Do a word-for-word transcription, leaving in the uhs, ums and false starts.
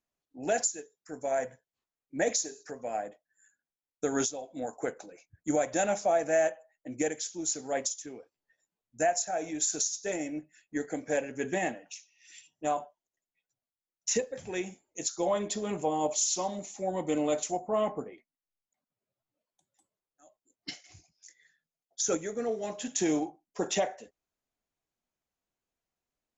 lets it provide, makes it provide the result more quickly. You identify that and get exclusive rights to it. That's how you sustain your competitive advantage. Now, typically, it's going to involve some form of intellectual property. So you're going to want to, to protect it.